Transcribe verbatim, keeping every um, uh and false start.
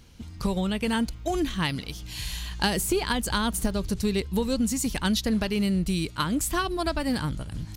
Corona genannt unheimlich. Sie als Arzt, Herr Doktor Thuili, wo würden Sie sich anstellen, bei denen, die Angst haben oder bei den anderen?